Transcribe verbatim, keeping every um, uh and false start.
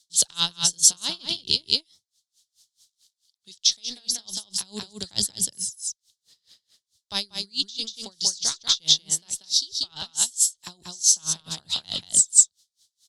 as a society, we've trained ourselves out of presence by reaching for distractions that keep us outside of our heads.